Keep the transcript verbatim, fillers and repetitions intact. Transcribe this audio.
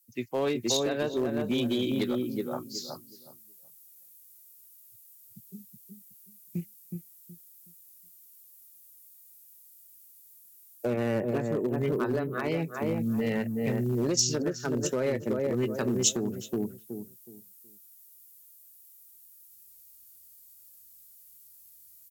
سبوتيفاي بيشتغل وبيجي يجي الأمس. آخر أغنية معلقة معايا كان كان لسه سامعها من شوية، كانت أغنية تامر عاشور.